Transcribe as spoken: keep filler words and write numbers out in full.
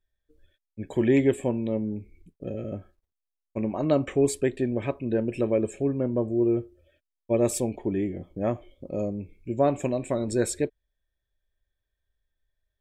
ein Kollege von einem, äh, von einem anderen Prospect, den wir hatten, der mittlerweile Full-Member wurde, war das so ein Kollege. Ja? Ähm, wir waren von Anfang an sehr skeptisch.